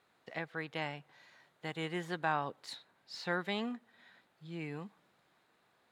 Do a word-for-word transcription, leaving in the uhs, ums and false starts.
every day, that it is about serving you